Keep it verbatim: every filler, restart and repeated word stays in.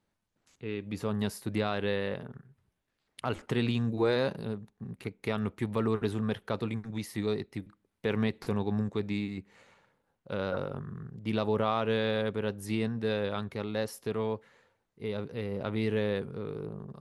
e bisogna studiare altre lingue eh, che, che hanno più valore sul mercato linguistico e ti permettono comunque di, ehm, di lavorare per aziende anche all'estero e, a- e avere eh,